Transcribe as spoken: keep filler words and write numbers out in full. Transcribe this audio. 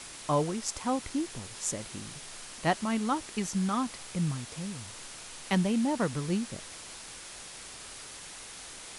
"Always tell people," said he, "that my luck is not in my tail, and they never believe it."